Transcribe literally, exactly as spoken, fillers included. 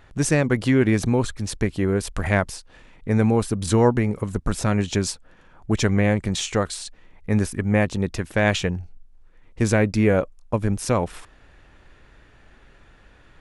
This ambiguity is most conspicuous, perhaps, in the most absorbing of the personages which a man constructs in this imaginative fashion, his idea of himself.